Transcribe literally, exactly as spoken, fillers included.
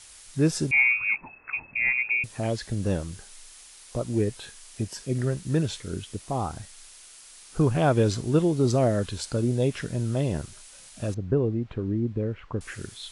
This has condemned, but which its ignorant ministers defy, who have as little desire to study nature and man as ability to read their scriptures.